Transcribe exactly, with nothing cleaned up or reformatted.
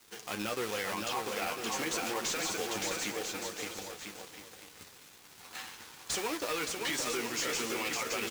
another layer on top of that, which makes it more accessible to more people. So one of the other pieces of infrastructure we want to talk about is